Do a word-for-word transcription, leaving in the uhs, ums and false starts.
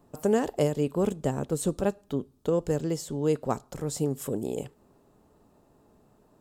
Bruckner è ricordato soprattutto per le sue quattro sinfonie.